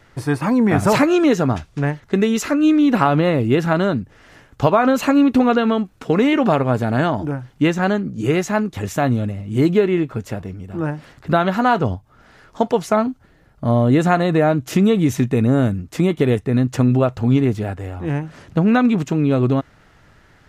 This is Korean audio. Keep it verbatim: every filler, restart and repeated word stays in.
상임위에서? 아, 상임위에서만. 네. 근데 이 상임위 다음에 예산은 법안은 상임위 통과되면 본회의로 바로 가잖아요. 네. 예산은 예산결산위원회 예결위를 거쳐야 됩니다. 네. 그다음에 하나 더 헌법상 어, 예산에 대한 증액이 있을 때는 증액 결의할 때는 정부가 동의를 해줘야 돼요. 네. 근데 홍남기 부총리가 그동안